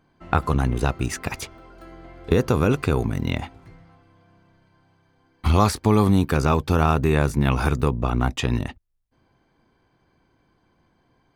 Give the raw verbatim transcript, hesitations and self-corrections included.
ako na ňu zapískať. Je to veľké umenie. Hlas poľovníka z autorádia znel hrdo ba nadšene.